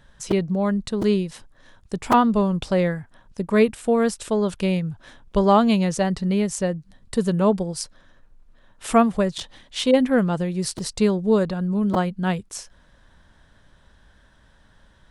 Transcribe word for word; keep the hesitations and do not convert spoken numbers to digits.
he had mourned to leave, the trombone player, the great forest full of game, belonging, as Antonia said, to the nobles, from which she and her mother used to steal wood on moonlight nights.